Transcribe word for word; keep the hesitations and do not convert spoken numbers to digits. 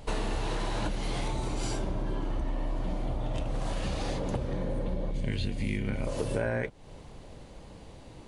There's a view out the back.